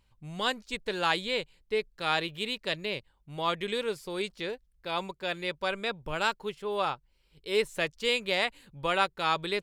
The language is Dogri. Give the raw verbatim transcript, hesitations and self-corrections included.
मन-चित लाइयै ते कारीगिरी कन्नै माड्यूलर रसोई च कम्म करने पर में बड़ा खुश होआ। एह् सच्चें गै बड़ा काबले-तरीफ ऐ!